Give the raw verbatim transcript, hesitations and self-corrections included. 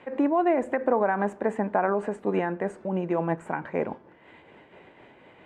El objetivo de este programa es presentar a los estudiantes un idioma extranjero.